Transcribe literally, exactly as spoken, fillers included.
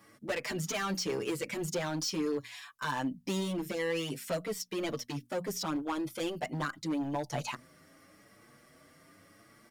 what it comes down to is it comes down to um, being very focused, being able to be focused on one thing, but not doing multitasking.